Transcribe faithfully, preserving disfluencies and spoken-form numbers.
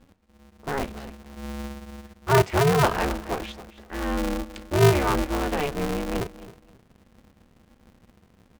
Great. I tell you what, I watched, um, when we were on holiday, when we went